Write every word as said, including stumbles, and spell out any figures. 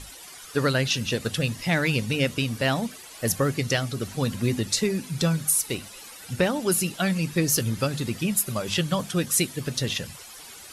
The relationship between Parry and Mia Benn-Bell has broken down to the point where the two don't speak. Bell was the only person who voted against the motion not to accept the petition.